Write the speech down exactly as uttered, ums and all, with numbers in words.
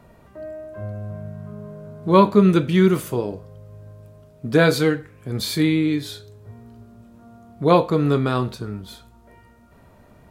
Welcome the beautiful desert and seas. Welcome the mountains.